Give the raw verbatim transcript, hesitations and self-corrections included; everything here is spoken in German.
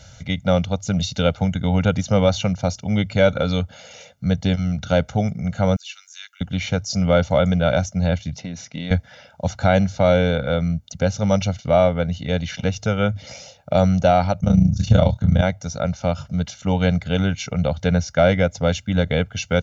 Gegner und trotzdem nicht die drei Punkte geholt hat. Diesmal war es schon fast umgekehrt. Also mit den drei Punkten kann man sich schon sehr glücklich schätzen, weil vor allem in der ersten Hälfte die T S G auf keinen Fall ähm, die bessere Mannschaft war, wenn nicht eher die schlechtere. Ähm, da hat man sicher auch gemerkt, dass einfach mit Florian Grillitsch und auch Dennis Geiger zwei Spieler gelb gesperrt